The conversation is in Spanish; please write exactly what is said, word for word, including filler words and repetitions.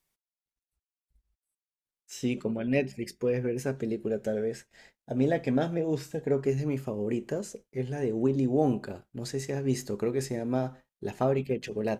Sí, como en Netflix puedes ver esa película tal vez. A mí la que más me gusta, creo que es de mis favoritas, es la de Willy Wonka. No sé si has visto, creo que se llama La fábrica de chocolate.